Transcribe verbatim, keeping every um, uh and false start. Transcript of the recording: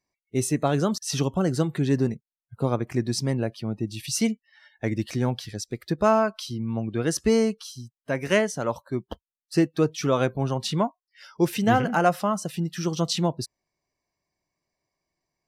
Et c'est par exemple, si je reprends l'exemple que j'ai donné, d'accord, avec les deux semaines là qui ont été difficiles, avec des clients qui respectent pas, qui manquent de respect, qui t'agressent alors que, tu sais, toi, tu leur réponds gentiment. Au final, mmh. à la fin, ça finit toujours gentiment parce que